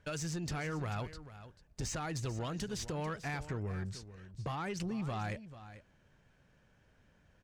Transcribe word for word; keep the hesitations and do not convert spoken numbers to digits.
does his entire route, decides to run to the store afterwards, buys Levi